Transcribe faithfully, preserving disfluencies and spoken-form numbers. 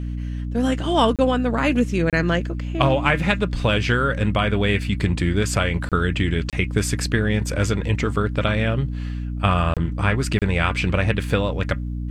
they're like, oh, I'll go on the ride with you. And I'm like, okay. Oh, I've had the pleasure. And by the way, if you can do this, I encourage you to take this experience as an introvert that I am. Um, I was given the option, but I had to fill out like a